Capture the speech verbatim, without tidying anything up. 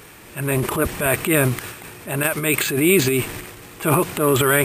and then clip back in, and that makes it easy to hook those or